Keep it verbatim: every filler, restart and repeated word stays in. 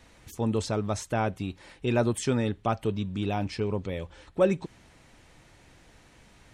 il Fondo Salva Stati e l'adozione del patto di bilancio europeo. Quali